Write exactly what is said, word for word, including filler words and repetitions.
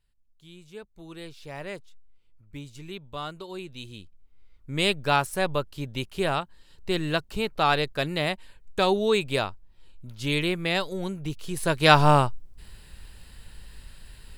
की जे पूरे शैह्‌रै च बिजली बंद होई दी ही, में गासै बक्खी दिक्खेआ ते लक्खें तारें कन्नै टऊ होई गेआ जेह्ड़े में हून दिक्खी सकेआ हा।